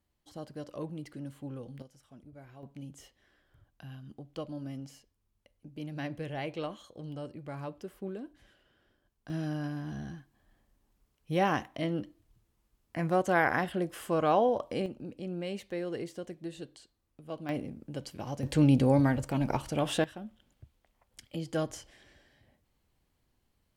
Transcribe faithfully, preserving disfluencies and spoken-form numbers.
had ik dat ook niet kunnen voelen, omdat het gewoon überhaupt niet um, op dat moment binnen mijn bereik lag om dat überhaupt te voelen. Uh, ja, en, en wat daar eigenlijk vooral in, in meespeelde is dat ik dus het, wat mij, dat had ik toen niet door, maar dat kan ik achteraf zeggen, is dat